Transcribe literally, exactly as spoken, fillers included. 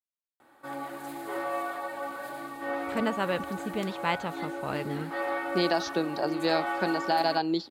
Wir können das aber im Prinzip ja nicht weiterverfolgen. Nee, das stimmt. Also wir können das leider dann nicht